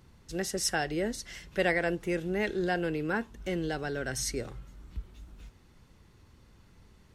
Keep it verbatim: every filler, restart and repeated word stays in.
necessàries per a garantir-ne l'anonimat en la valoració.